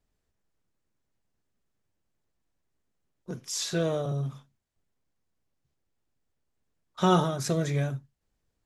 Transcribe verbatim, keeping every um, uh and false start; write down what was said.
अच्छा। हाँ हाँ, समझ गया।